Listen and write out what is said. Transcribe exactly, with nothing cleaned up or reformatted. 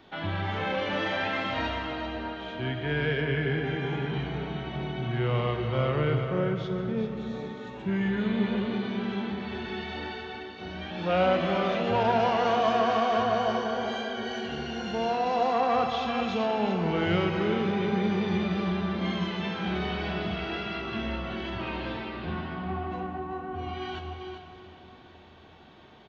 She gave your very first kiss to you. That was Laura, but she's only a dream.